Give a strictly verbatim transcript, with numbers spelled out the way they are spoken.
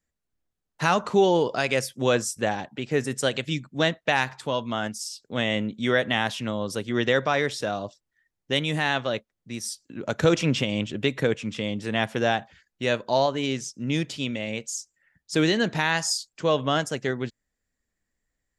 How cool, I guess, was that? Because it's like, if you went back twelve months when you were at nationals, like you were there by yourself, then you have like these, a coaching change, a big coaching change. And after that, you have all these new teammates. So within the past twelve months, like there was